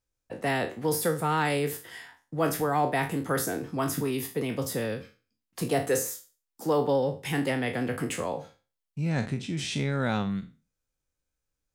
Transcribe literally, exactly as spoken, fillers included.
that will survive once we're all back in person, once we've been able to, to get this global pandemic under control. Yeah. Could you share um,